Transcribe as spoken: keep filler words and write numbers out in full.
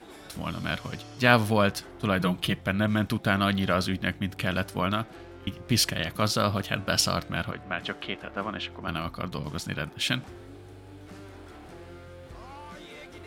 volna, mert hogy gyáva volt, tulajdonképpen nem ment utána annyira az ügynek, mint kellett volna. Így piszkálják azzal, hogy hát beszart, mert hogy már csak két hete van, és akkor már nem akar dolgozni rendesen.